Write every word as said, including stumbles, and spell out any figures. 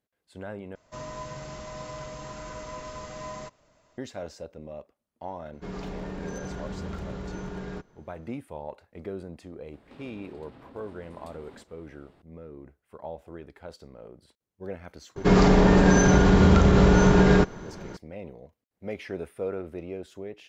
So now that you know, here's how to set them up on S R six ninety-two. Well, by default, it goes into a P or program auto exposure mode for all three of the custom modes. We're going to have to switch to, in this case, manual. Make sure the photo video switch